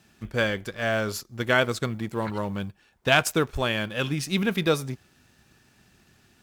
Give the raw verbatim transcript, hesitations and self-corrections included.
pegged as the guy that's going to dethrone Roman. That's their plan. At least, even if he doesn't,